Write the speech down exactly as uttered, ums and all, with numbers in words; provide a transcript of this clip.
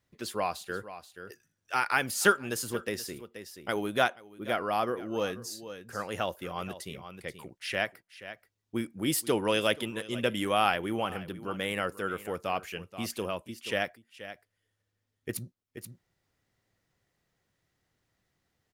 this roster, this roster. I, I'm certain this is what they see. What they see. All right, well, we've got we got Robert Woods currently healthy on the team. Okay, cool. Check. Check. We we still really like in N W I. We want him to remain our third or fourth option. He's still healthy. Check. Check. It's it's.